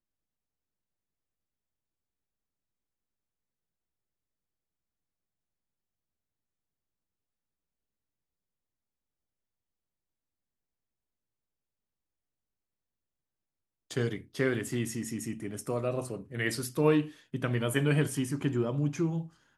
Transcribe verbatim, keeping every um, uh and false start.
Chévere, chévere, sí, sí, sí, sí, tienes toda la razón. En eso estoy y también haciendo ejercicio que ayuda mucho.